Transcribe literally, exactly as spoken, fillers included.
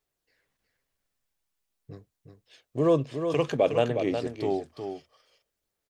음 음. 물론 물론 그렇게 그렇게 만나는 게 이제 만나는 게 이제 또 또